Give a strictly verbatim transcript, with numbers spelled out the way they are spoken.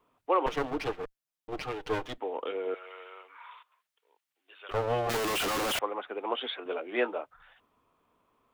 Bueno, pues son muchos, muchos de todo tipo. Eh, desde luego, uno de los enormes problemas que tenemos es el de la vivienda.